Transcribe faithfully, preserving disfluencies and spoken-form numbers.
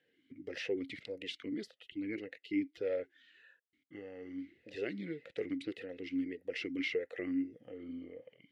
большого технологического места, то, наверное, какие-то э, дизайнеры, которым обязательно нужно иметь большой-большой экран, э,